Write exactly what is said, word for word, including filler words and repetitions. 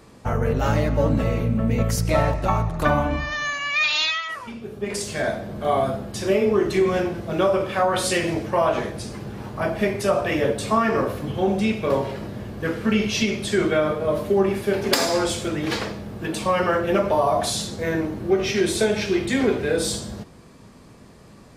A reliable name, Mixcat dot com. With Mixcat. Uh, today we're doing another power-saving project. I picked up a, a timer from Home Depot. They're pretty cheap too, about uh, forty, fifty dollars for the, the timer in a box. And what you essentially do with this